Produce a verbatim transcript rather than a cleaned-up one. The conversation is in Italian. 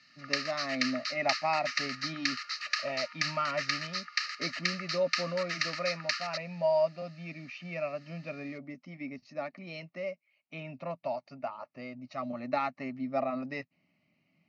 design e la parte di eh, immagini, e quindi dopo noi dovremmo fare in modo di riuscire a raggiungere degli obiettivi che ci dà il cliente entro tot date. Diciamo, le date vi verranno dette